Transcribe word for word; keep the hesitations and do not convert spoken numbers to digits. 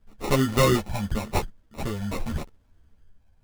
very, very complex.